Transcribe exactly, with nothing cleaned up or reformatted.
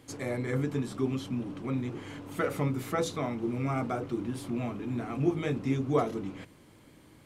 and everything is going smooth. When the, from the first song, we know about to this one, the movement they go agony.